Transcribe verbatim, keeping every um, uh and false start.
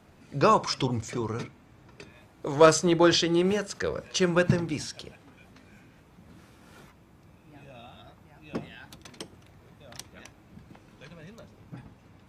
Гауптштурмфюрер, в вас не больше немецкого, чем в этом виске.